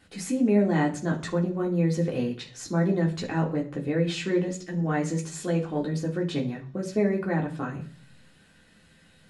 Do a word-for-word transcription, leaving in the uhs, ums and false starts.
You see, mere lads not twenty-one years of age, smart enough to outwit the very shrewdest and wisest slaveholders of Virginia, was very gratifying.